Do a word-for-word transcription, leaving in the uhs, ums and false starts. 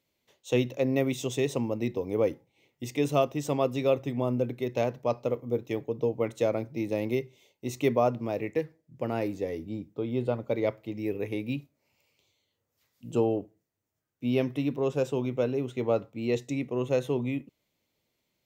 सहित अन्य विषयों से संबंधित होंगे भाई। इसके साथ ही सामाजिक आर्थिक मानदंड के तहत पात्र अभ्यर्थियों को दो पॉइंट चार अंक दिए जाएंगे। इसके बाद मेरिट बनाई जाएगी। तो ये जानकारी आपके लिए रहेगी। जो पीएमटी की प्रोसेस होगी पहले, उसके बाद पीएसटी की प्रोसेस होगी,